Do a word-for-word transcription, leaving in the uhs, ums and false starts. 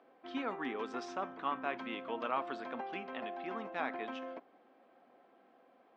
Kia Rio is a subcompact vehicle that offers a complete and appealing package